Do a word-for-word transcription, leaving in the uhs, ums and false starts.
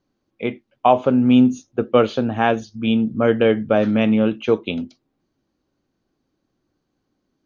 It often means the person has been murdered by manual choking.